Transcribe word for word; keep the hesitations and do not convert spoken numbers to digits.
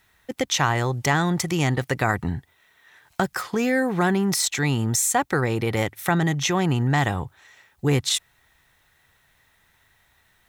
with the child down to the end of the garden. A clear running stream separated it from an adjoining meadow, which